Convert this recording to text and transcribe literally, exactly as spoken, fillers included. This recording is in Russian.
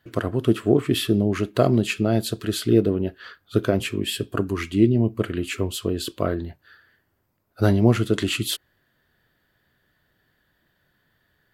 поработать в офисе, но уже там начинается преследование, заканчивающееся пробуждением и параличом в своей спальне. Она не может отличить